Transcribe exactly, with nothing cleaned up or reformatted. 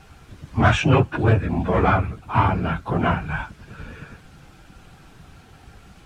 mas no pueden volar ala con ala.